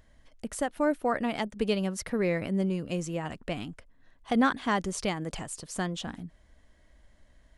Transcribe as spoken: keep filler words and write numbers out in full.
except for a fortnight at the beginning of his career in the New Asiatic Bank, had not had to stand the test of sunshine.